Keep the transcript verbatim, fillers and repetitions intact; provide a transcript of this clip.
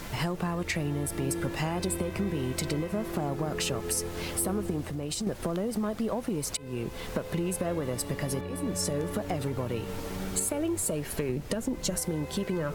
Help our trainers be as prepared as they can be to deliver fair workshops. Some of the information that follows might be obvious to you, but please bear with us because it isn't so for everybody. Selling safe food doesn't just mean keeping our